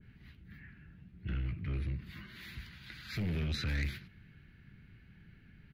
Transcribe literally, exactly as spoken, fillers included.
No, it doesn't. Some of those say